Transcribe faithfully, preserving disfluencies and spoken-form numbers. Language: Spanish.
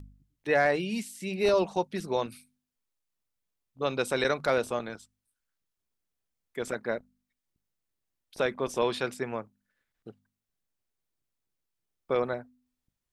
De ahí sigue All Hope Is Gone, donde salieron cabezones que sacar. Psychosocial, Simón. Fue una.